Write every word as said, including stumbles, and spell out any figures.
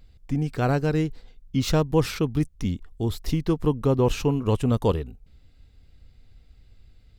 তিনি কারাগারে ঈশাবস্যবৃত্তি ও স্থিতপ্রজ্ঞা দর্শন রচনা করেন।